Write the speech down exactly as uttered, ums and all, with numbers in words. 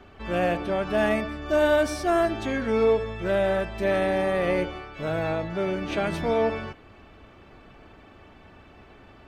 Let ordain the sun to rule the day, the moon shines full